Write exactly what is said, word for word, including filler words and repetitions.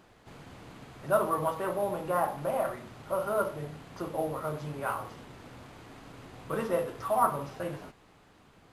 In other words, once that woman got married, her husband took over her genealogy. But it said the Targums say